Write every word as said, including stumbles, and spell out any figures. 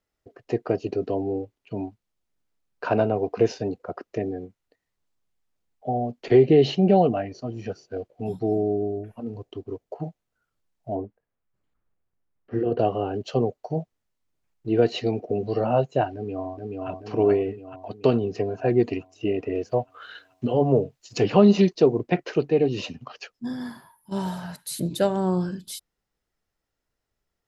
그때까지도 너무 좀 가난하고 그랬으니까 그때는 어, 되게 신경을 많이 써주셨어요. 공부하는 것도 그렇고, 어, 불러다가 앉혀놓고, 네가 지금 공부를 하지 않으면 앞으로의 어떤 인생을 살게 될지에 대해서 너무 진짜 현실적으로 팩트로 때려주시는 거죠. 아, 진짜,